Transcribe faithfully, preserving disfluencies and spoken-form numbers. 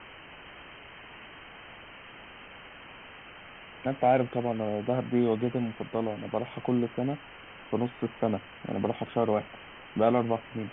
انت عارف طبعا أنا دهب دي وجهتي المفضله، انا بروحها كل سنه في نص السنه، يعني بروحها في شهر واحد بقالي اربع سنين.